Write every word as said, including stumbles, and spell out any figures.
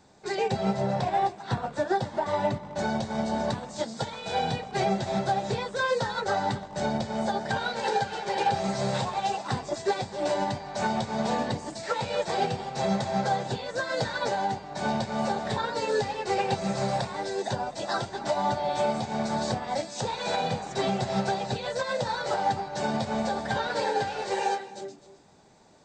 Hard to look back, it's just baby, but here's my number, so call me baby. Hey, I just met you, and this is crazy, but here's my number, so call me maybe. And all the other boys try to chase me, but here's my number, so call me maybe.